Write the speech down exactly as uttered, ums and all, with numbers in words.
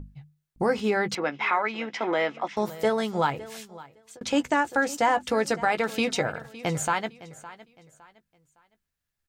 We're here to empower you to live a fulfilling life. So take that first step towards a brighter future and sign up.